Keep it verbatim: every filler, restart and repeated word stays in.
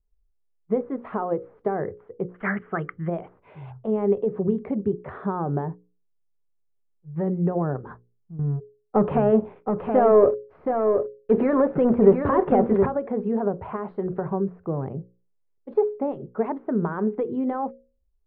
this is how it starts. It starts like this. And if we could become the norm, okay? Okay. So, so if you're listening to this podcast, it's probably because you have a passion for homeschooling. But just think, grab some moms that you know,